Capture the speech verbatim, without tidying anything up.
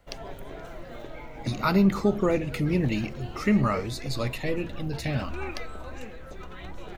The unincorporated community of Primrose is located in the town.